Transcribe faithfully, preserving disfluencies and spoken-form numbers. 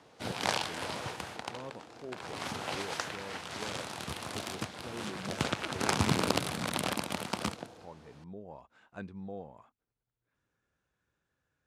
rather awful it was slowly upon him more and more.